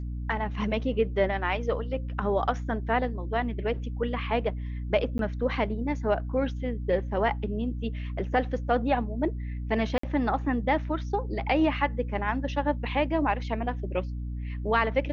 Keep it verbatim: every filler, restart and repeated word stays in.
أنا فاهماكِ جدًا، أنا عايزة أقول لِك هو أصلًا فعلًا موضوع إن دلوقتي كل حاجة بقت مفتوحة لينا، سواء courses سواء إن أنتِ الself study عمومًا، فأنا شايفة إن أصلًا ده فرصة لأي حد كان عنده شغف بحاجة وما عرفش يعملها في دراسته. وعلى فكرة